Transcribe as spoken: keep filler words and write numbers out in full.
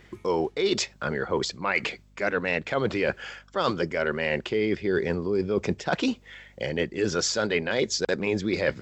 oh eight. I'm your host, Mike Gutterman, coming to you from the Gutterman Cave here in Louisville, Kentucky. And it is a Sunday night, so that means we have